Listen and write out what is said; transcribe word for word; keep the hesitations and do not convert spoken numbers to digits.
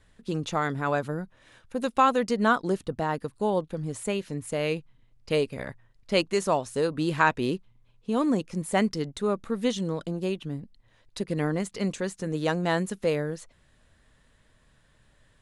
charm, however, for the father did not lift a bag of gold from his safe and say, "Take her, take this also, be happy." He only consented to a provisional engagement, took an earnest interest in the young man's affairs,